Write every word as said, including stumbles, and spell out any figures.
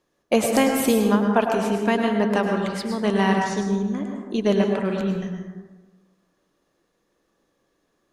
Esta enzima participa en el metabolismo de la arginina y de la prolina.